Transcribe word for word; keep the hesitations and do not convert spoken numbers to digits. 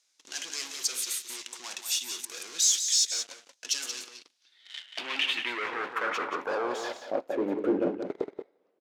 Out of the inputs, I've made quite a few of those, so I generally I wanted to do a whole project with those, three D printer.